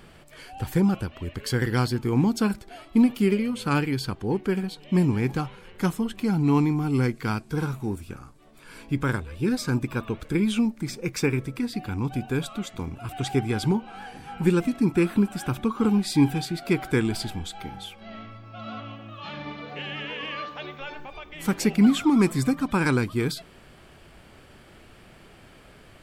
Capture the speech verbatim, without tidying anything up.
Τα θέματα που επεξεργάζεται ο Μότσαρτ είναι κυρίως άριες από όπερες, μενουέτα, καθώς και ανώνυμα λαϊκά τραγούδια. Οι παραλλαγές αντικατοπτρίζουν τις εξαιρετικές ικανότητές του στον αυτοσχεδιασμό, δηλαδή την τέχνη της ταυτόχρονης σύνθεσης και εκτέλεσης μουσικής. Θα ξεκινήσουμε με τις δέκα παραλλαγές